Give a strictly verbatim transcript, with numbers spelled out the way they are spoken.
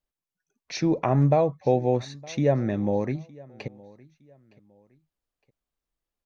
Ĉu ambaŭ povos ĉiam memori, ke